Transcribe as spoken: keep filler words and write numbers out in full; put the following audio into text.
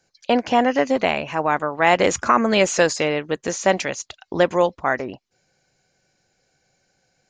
In Canada today, however, red is commonly associated with the centrist Liberal Party.